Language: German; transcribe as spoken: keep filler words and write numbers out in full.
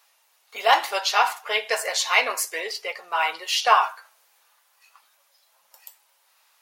Die Landwirtschaft prägt das Erscheinungsbild der Gemeinde stark.